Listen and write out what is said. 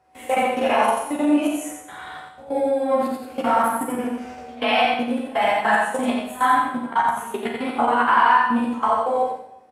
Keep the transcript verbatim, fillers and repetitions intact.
Sette Ausführungs- und die ganzen Leute, die bei Sonetza und Auszählung, aber auch mit Auto